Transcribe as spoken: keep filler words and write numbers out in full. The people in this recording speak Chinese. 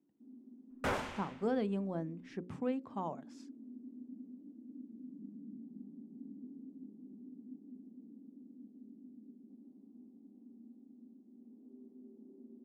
倒歌的英文是 pre-chorus。